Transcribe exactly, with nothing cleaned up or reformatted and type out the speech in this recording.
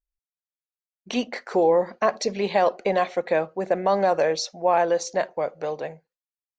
GeekCorps actively help in Africa with, among others, wireless network building.